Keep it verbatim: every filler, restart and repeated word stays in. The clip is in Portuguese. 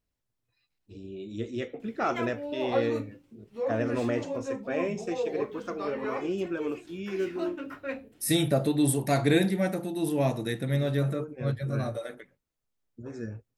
E, e é complicado, e né? Algum, Porque o cara não mede consequência, e chega depois, tá com problema no rim, problema no fígado. Sim, tá todo tá grande, mas tá todo zoado. Daí também não adianta, não adianta nada, né? Pois é.